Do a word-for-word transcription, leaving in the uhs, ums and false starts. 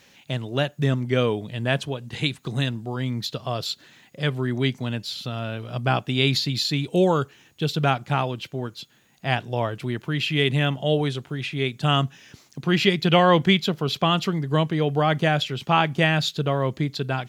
and let them go. And that's what Dave Glenn brings to us every week when it's uh, about the A C C or just about college sports at large. We appreciate him, always appreciate Tom. Appreciate Todaro Pizza for sponsoring the Grumpy Old Broadcasters podcast, todaro pizza dot